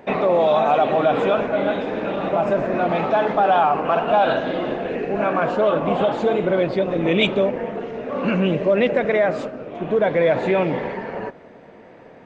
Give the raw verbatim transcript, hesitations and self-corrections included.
A la población va a ser fundamental para marcar una mayor disuasión y prevención del delito. Con esta creación, futura creación